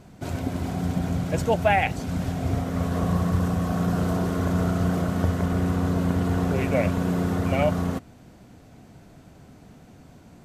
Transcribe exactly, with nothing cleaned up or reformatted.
Let's go fast. What are you doing? No?